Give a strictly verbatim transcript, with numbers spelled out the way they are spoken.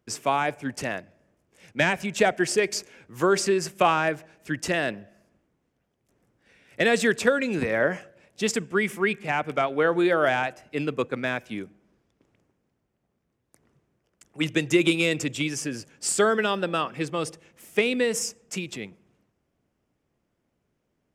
five through ten. Matthew chapter six, verses five through ten. And as you're turning there, just a brief recap about where we are at in the book of Matthew. We've been digging into Jesus' Sermon on the Mount, his most famous teaching.